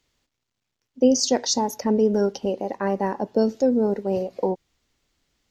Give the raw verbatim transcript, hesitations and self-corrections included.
These structures can be located either above the roadway or below.